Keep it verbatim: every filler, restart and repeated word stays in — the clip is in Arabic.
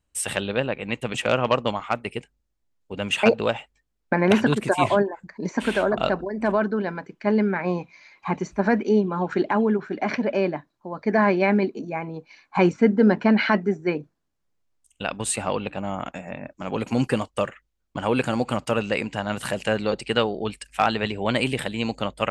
بس خلي بالك ان انت بتشيرها برضو مع حد كده، وده مش حد واحد، ما انا ده لسه حدود كنت هقول كتير. لك لسه كنت هقول لك طب وانت برضو لما تتكلم معاه هتستفاد ايه؟ ما هو في الاول وفي الاخر آلة، هو كده هيعمل يعني هيسد مكان حد ازاي؟ لا بصي هقول لك انا، آه، ما انا بقول لك ممكن اضطر. ما انا هقول لك انا ممكن اضطر ده امتى. انا تخيلتها دلوقتي كده وقلت فعل بالي، هو انا ايه اللي يخليني ممكن اضطر